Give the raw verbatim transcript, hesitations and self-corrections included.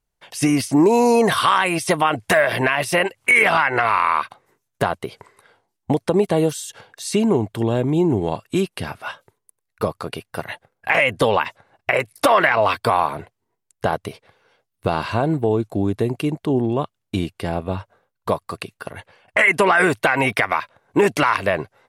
Siis niin haisevan töhnäisen ihanaa, täti. Mutta mitä jos sinun tulee minua ikävä, Kokkokikkare? Ei tule, ei todellakaan, täti. Vähän voi kuitenkin tulla ikävä, Kokkokikkare. Ei tule yhtään ikävä. Nyt lähden,